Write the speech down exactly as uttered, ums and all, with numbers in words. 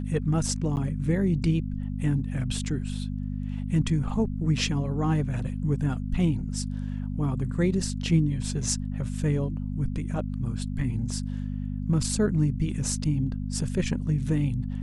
it must lie very deep and abstruse, and to hope we shall arrive at it without pains, while the greatest geniuses have failed with the utmost pains, must certainly be esteemed sufficiently vain